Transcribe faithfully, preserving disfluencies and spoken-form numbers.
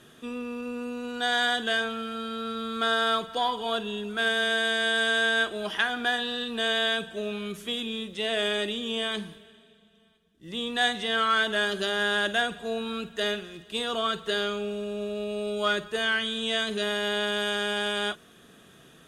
إنا لما طغى الماء حملناكم في الجارية لنجعلها لكم تذكرة وتعيها